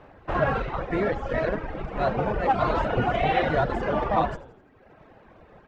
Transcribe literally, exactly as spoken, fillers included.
Beer is better, but not like most. Maybe others can cost.